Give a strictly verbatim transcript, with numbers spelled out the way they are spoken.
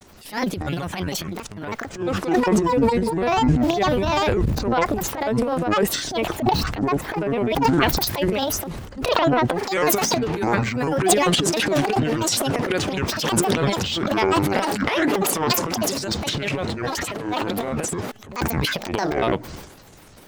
Siema, tipo, no fajnie się. Bardzo mi się podoba.